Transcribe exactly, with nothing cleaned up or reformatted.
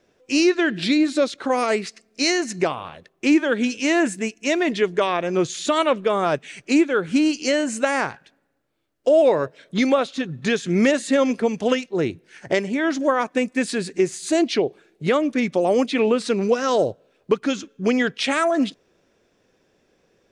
Either Jesus Christ is God. Either He is the image of God and the Son of God. Either He is that. Or you must dismiss Him completely. And here's where I think this is essential. Young people, I want you to listen well. Because when you're challenged